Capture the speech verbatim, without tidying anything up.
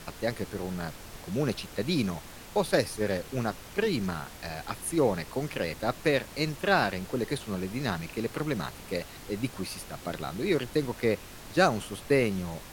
fatte anche per un comune cittadino, possa essere una prima eh, azione concreta per entrare in quelle che sono le dinamiche e le problematiche eh, di cui si sta parlando. Io ritengo che già un sostegno